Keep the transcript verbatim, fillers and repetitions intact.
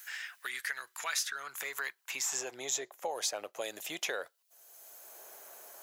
where you can request your own favorite pieces of music for Sound of Play in the future.